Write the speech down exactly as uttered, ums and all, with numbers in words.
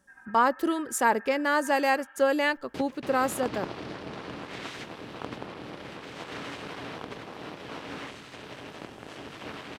Bathroom सारकें ना जाल्यार चल्यांक खूब त्रास जातात.